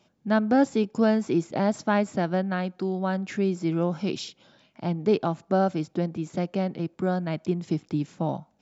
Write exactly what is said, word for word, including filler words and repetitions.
Number sequence is S five seven nine two one three zero H and date of birth is twenty second April nineteen fifty four.